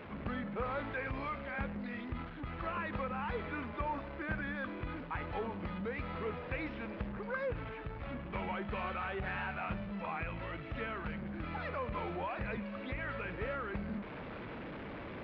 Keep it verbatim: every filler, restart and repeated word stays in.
Every time they look at me, try, but I just don't fit in. I only make crustaceans cringe. Though I thought I had a smile worth sharing, I don't know why I scare the herring.